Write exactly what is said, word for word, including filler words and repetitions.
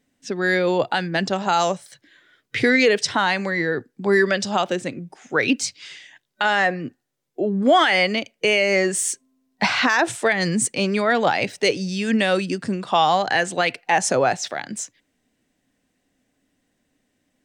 through a mental health period of time where your where your mental health isn't great. Um, one is have friends in your life that you know you can call as like S O S friends.